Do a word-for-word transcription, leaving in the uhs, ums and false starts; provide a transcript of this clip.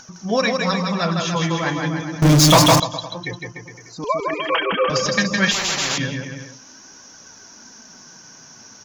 More example I will show you and we'll stop. Okay, okay, okay. So, the second question here.